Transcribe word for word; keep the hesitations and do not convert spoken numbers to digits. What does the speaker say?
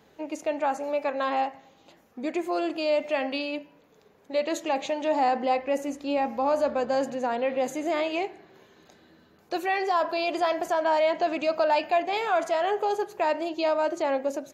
किस कंट्रास्टिंग में करना है। ब्यूटीफुल ये ट्रेंडी लेटेस्ट कलेक्शन जो है ब्लैक ड्रेसेस की है, बहुत ज़बरदस्त डिज़ाइनर ड्रेसेस हैं ये। तो फ्रेंड्स आपको ये डिज़ाइन पसंद आ रहे हैं तो वीडियो को लाइक कर दें और चैनल को सब्सक्राइब नहीं किया हुआ तो चैनल को सब्सक्राइब